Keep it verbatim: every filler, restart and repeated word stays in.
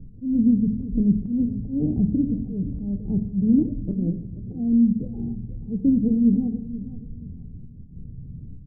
when we just took an Islamic school, I think the school is called At-Tabina, mm-hmm. and uh, I think when we have